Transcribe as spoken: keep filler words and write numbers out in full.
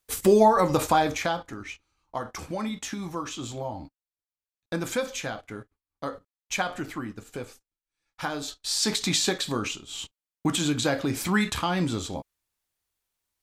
Four of the five chapters are twenty-two verses long. And the fifth chapter, or chapter three, the fifth, has sixty-six verses, which is exactly three times as long.